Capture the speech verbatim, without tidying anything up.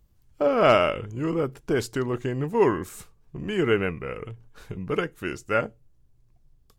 Ah, you're that testy-looking wolf. Me remember. Breakfast, eh?